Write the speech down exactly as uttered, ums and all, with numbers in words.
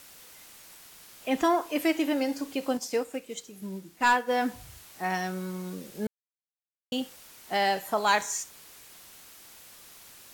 Então, efetivamente, o que aconteceu foi que eu estive medicada, um, não consegui uh, falar-se